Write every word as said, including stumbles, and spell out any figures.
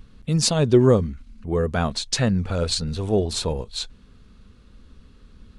Inside the room were about ten persons of all sorts.